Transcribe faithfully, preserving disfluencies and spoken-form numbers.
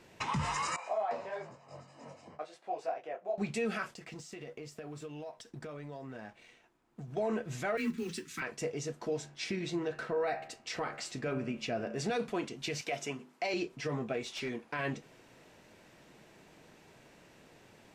Alright, no, I'll just pause that again. What we do have to consider is there was a lot going on there. One very important factor is, of course, choosing the correct tracks to go with each other. There's no point just getting a drum and bass tune and